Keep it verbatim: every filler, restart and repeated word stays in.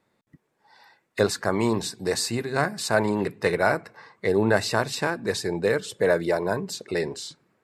Els camins de sirga s'han integrat en una xarxa de senders per a vianants lents.